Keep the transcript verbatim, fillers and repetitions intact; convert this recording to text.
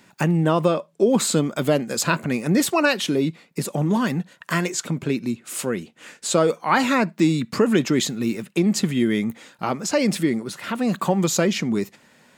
another awesome event that's happening. And this one actually is online and it's completely free. So I had the privilege recently of interviewing, um, say interviewing, it was having a conversation with